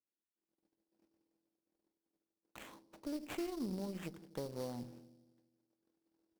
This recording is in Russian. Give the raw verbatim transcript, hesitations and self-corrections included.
включи музик тв